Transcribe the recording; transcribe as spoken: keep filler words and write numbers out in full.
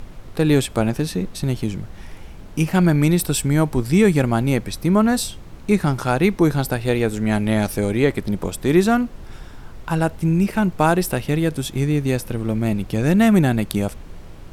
Τελείωσε η παρένθεση, συνεχίζουμε. Είχαμε μείνει στο σημείο που δύο Γερμανοί επιστήμονες είχαν χαρεί που είχαν στα χέρια τους μια νέα θεωρία και την υποστήριζαν, αλλά την είχαν πάρει στα χέρια τους ήδη διαστρεβλωμένη και δεν έμειναν εκεί.